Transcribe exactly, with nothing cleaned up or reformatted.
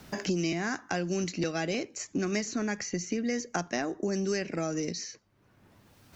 A Guinea, alguns llogarets només són accessibles a peu o en dues rodes.